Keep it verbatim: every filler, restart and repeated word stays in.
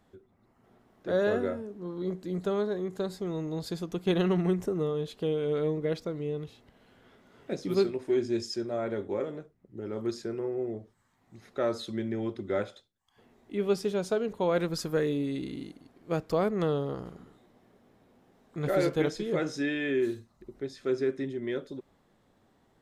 Tem que É, pagar. ent- então, então assim, não não sei se eu tô querendo muito não, acho que é, é um gasto a menos. É, se E você vo- não for exercer na área agora, né? Melhor você não não ficar assumindo nenhum outro gasto. E você já sabe em qual área você vai atuar na, na Cara, eu penso em fisioterapia? fazer, eu penso em fazer atendimento